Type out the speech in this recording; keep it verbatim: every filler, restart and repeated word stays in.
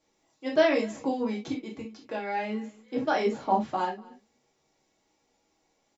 that time in school we keep eating chicken rice if not it's hor-fun